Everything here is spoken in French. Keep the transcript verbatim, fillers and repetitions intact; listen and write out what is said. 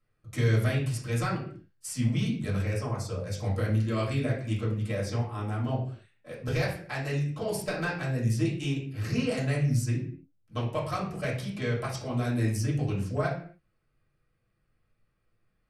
que vingt qui se présentent? Si oui, il y a une raison à ça. Est-ce qu'on peut améliorer la, les communications en amont? Euh, bref, analy- constamment analyser et réanalyser. Donc, pas prendre pour acquis que parce qu'on a analysé pour une fois,